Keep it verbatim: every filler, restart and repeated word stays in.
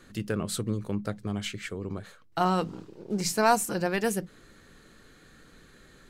ten osobní kontakt na našich showroomech. A když se vás, Davide, zeptám,